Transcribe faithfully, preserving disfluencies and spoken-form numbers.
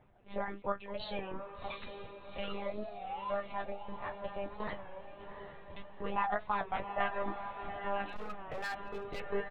Sorry for your machine, and we're having some applications. We have our five by seven, and that's